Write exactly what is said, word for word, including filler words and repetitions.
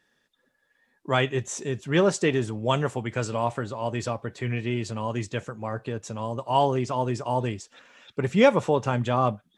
Right. It's, it's real estate is wonderful because it offers all these opportunities and all these different markets and all the, all these, all these, all these. But if you have a full-time job,